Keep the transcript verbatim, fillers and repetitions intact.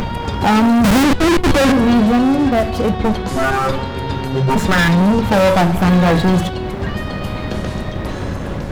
Um, the reason that it took this man for Pakistan versus